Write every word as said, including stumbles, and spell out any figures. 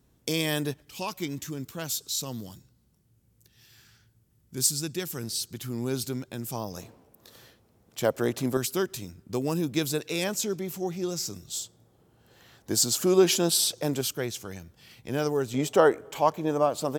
and talking to impress someone. This is the difference between wisdom and folly. Chapter eighteen, verse thirteen, the one who gives an answer before he listens. This is foolishness and disgrace for him. In other words, you start talking to them about something